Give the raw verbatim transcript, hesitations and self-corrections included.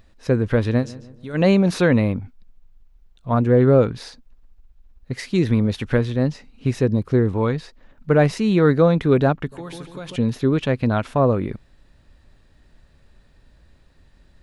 said the President. "Your name and surname?" "Andre Rose." "Excuse me, Mister President," he said in a clear voice, "but I see you are going to adopt a course of questions through which I cannot follow you."